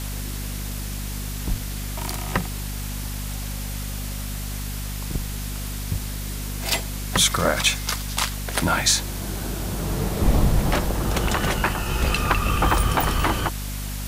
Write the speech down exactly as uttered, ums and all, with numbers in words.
Scratch. Nice.